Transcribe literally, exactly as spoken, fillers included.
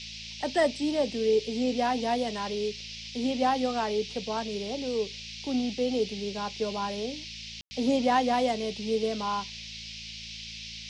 အသက်ကြီးတဲ့သူတွေအရေပြားရရနာတွေအရေပြားယောဂါတွေဖြစ်ပွားနေတယ်လို့ကူညီပေးနေသူတွေကပြောပါတယ်။အရေပြားရရတဲ့သူတွေထဲမှာ